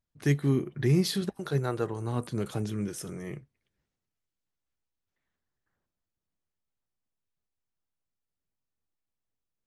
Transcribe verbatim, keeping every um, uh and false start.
ていく練習段階なんだろうなっていうのは感じるんですよね。